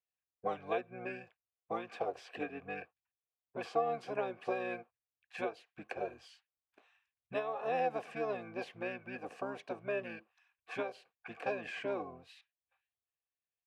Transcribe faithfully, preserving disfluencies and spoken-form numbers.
or enlighten me, or intoxicated me, with songs that I'm playing just because. Now, I have a feeling this may be the first of many just because shows.